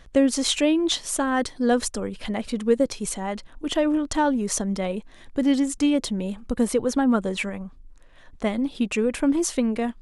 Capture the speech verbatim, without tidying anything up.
"There's a strange, sad love story connected with it," he said, "which I will tell you some day, but it is dear to me because it was my mother's ring." Then he drew it from his finger